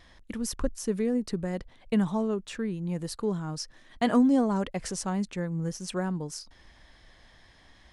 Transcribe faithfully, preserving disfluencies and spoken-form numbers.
It was put severely to bed in a hollow tree near the schoolhouse, and only allowed exercise during Melissa's rambles.